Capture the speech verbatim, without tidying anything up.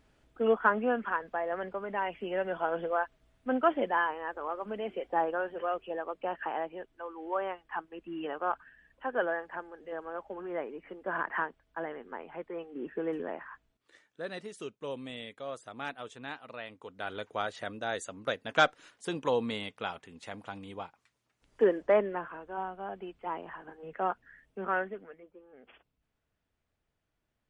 คือครั้งที่มันผ่านไปแล้วมันก็ไม่ได้ซีก็มีความรู้สึกว่ามันก็เสียดายนะแต่ว่าก็ไม่ได้เสียใจก็รู้สึกว่าโอเคเราก็แก้ไขอะไรที่เรารู้ว่ายังทำไม่ดีแล้วก็ถ้าเกิดเรายังทำเหมือนเดิมมันก็คงไม่มีอะไรดีขึ้นก็หาทางอะไรใหม่ๆให้ตัวเองดีขึ้นเรื่อยๆค่ะและในที่สุดโปรเมก็สามารถเอาชนะแรงกดดันและคว้าแชมป์ได้สำเร็จนะครับซึ่งโปรเมกล่าวถึงแชมป์ครั้งนี้ว่าตื่นเต้นนะคะก็ก็ดีใจค่ะตอนนี้ก็มีความรู้สึกเหมือนจริง